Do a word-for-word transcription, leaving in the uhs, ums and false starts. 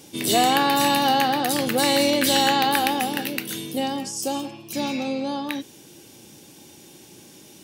Love way that now soft I'm alone.